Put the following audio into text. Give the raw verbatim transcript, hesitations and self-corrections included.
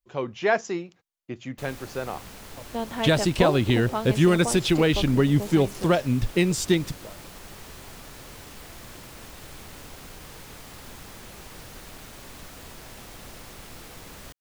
code Jesse gets you ten percent off. Jesse Kelly here. If you're in a situation where you feel threatened, instinct